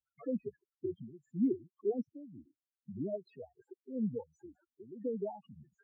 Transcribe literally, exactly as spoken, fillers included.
Purchase, which makes you trustworthy. Mail checks, invoices, legal documents,